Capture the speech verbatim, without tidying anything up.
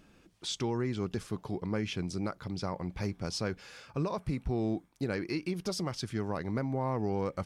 stories or difficult emotions, and that comes out on paper. So a lot of people, you know, it, it doesn't matter if you're writing a memoir or a,